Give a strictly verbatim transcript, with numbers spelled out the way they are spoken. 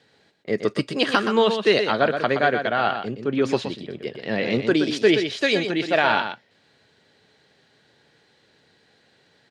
えっと、敵に反応して上がる壁があるから、エントリーを阻止できるみたいな。エントリー、一人、一人エントリーしたら、